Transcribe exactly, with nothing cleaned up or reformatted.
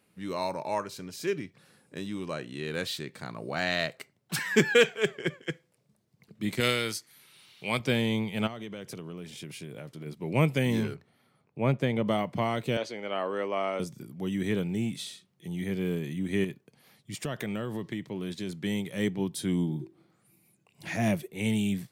view all the artists in the city, and you were like, yeah, that shit kind of whack. Because one thing, and I'll get back to the relationship shit after this, but one thing, yeah. one thing about podcasting that I realized where you hit a niche and you hit a, you hit, you strike a nerve with people is just being able to have any